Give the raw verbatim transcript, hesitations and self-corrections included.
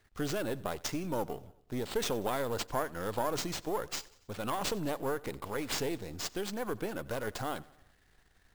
Presented by T-Mobile, the official wireless partner of Odyssey Sports. With an awesome network and great savings, there's never been a better time.